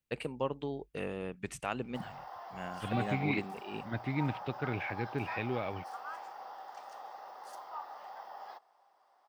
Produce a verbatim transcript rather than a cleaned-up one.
لكن برضو آه، بتتعلم منها يعني. ما طب ما خلينا نقول تيجي ان ايه. ما تيجي نفتكر الحاجات الحلوة او